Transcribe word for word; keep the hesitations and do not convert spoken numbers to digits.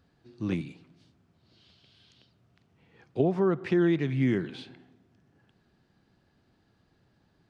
Lee. Over a period of years,